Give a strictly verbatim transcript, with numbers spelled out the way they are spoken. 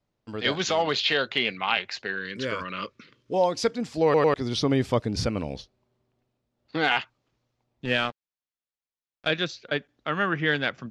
It was game. always Cherokee in my experience yeah. growing up. Well, except in Florida, because there's so many fucking Seminoles. Yeah. Yeah. I just, I, I remember hearing that from